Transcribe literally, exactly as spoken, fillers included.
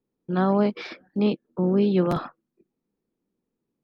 nawe ni uwiyubaha